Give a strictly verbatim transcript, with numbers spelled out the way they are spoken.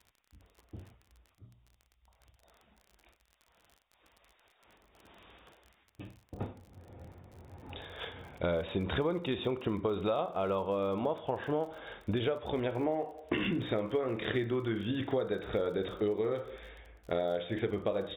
Euh, c'est une très bonne question que tu me poses là. Alors euh, moi franchement, déjà premièrement, c'est un peu un credo de vie quoi, d'être euh, d'être heureux. Euh, je sais que ça peut paraître